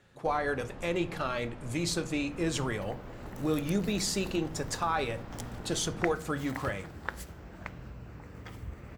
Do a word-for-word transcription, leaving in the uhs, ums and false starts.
Acquired of any kind vis-a-vis Israel, will you be seeking to tie it to support for Ukraine?